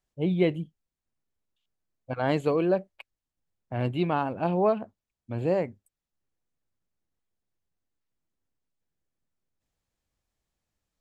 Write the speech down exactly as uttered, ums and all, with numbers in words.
هي دي. انا عايز اقول لك، انا دي مع القهوه مزاج.